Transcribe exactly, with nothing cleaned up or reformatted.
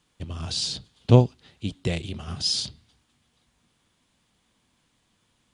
いますと言っています。